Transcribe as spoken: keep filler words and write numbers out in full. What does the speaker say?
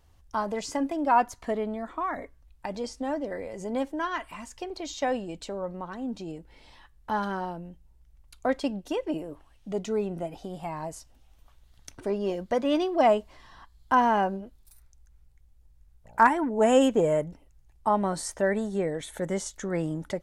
Uh, there's something God's put in your heart. I just know there is. And if not, ask Him to show you, to remind you, um, or to give you the dream that He has for you. But anyway, um, I waited almost thirty years for this dream to